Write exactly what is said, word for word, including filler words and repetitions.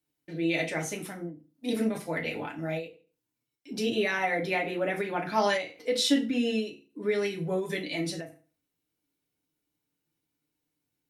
be addressing from even before day one, right? D E I or D I B, whatever you want to call it, it should be really woven into the